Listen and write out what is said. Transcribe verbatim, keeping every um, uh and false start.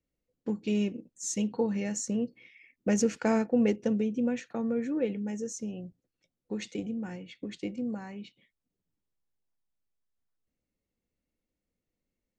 porque sem correr assim, mas eu ficava com medo também de machucar o meu joelho, mas assim, gostei demais, gostei demais.